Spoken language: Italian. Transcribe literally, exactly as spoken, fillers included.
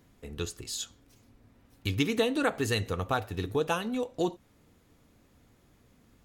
dividendo stesso. Il dividendo rappresenta una parte del guadagno o